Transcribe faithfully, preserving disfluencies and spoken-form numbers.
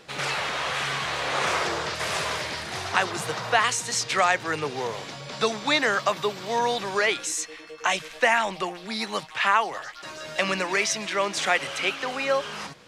I was the fastest driver in the world, the winner of the world race. I found the wheel of power. And when the racing drones tried to take the wheel,